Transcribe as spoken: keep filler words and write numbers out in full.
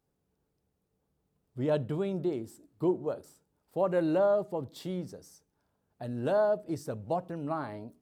We are doing these good works for the love of Jesus, and love is the bottom line